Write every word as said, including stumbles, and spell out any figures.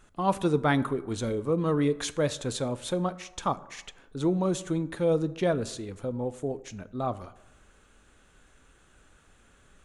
After the banquet was over, Marie expressed herself so much touched as almost to incur the jealousy of her more fortunate lover.